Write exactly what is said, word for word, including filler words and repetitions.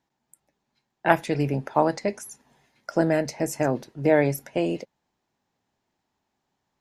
After leaving politics, Clement has held various paid